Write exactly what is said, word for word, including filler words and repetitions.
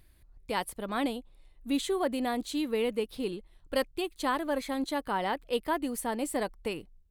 त्याचप्रमाणे, विषुवदिनांची वेळ देखील प्रत्येक चार वर्षांच्या काळात एका दिवसाने सरकते.